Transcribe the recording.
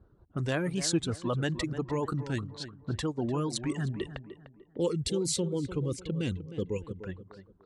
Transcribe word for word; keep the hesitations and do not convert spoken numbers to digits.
And there he sitteth lamenting the broken things, until the worlds be ended, or until someone cometh to mend the broken things.